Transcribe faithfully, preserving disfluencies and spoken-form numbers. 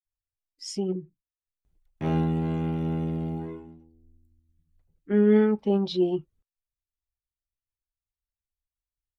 Sim. Hum, entendi.